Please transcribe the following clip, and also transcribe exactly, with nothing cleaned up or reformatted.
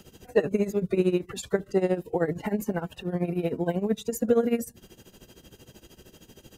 that these would be prescriptive or intense enough to remediate language disabilities.